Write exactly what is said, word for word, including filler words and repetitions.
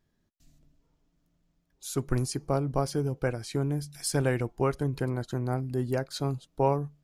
Su principal base de operaciones es el Aeropuerto Internacional de Jackson's Port